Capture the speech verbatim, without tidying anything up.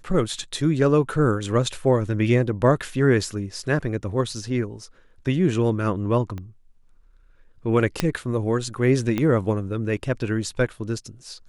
Approached, two yellow curs rushed forth and began to bark furiously, snapping at the horse's heels, the usual mountain welcome. But when a kick from the horse grazed the ear of one of them, they kept at a respectful distance.